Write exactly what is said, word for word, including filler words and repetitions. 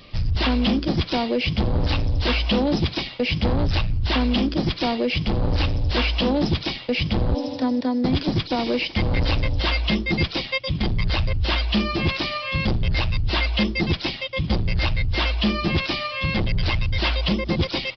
somente só gostoso, gostoso, gostoso, somente só gostoso, gostoso, gostoso, somente só gostoso.